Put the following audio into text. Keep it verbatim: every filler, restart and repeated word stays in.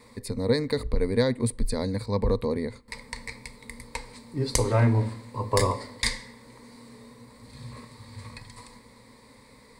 Це на ринках, перевіряють у спеціальних лабораторіях. І вставляємо в апарат.